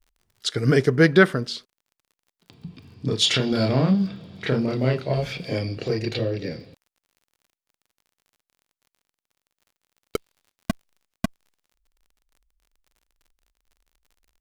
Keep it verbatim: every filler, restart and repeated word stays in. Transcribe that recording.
It's going to make a big difference. Let's turn that on, turn my mic off, and play guitar again.